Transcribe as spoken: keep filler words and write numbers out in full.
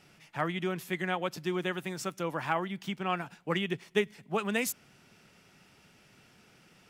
How are you doing figuring out what to do with everything that's left over? How are you keeping on? What are you doing? They, when they